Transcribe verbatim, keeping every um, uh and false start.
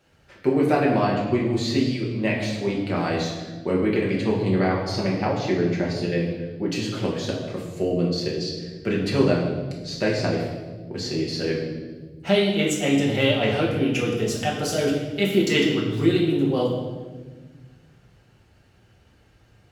But with that in mind, we will see you next week, guys, where we're going to be talking about something else you're interested in, which is close-up performances. But until then, stay safe. We'll see you soon. Hey, it's Aidan here. I hope you enjoyed this episode. If you did, it would really mean the world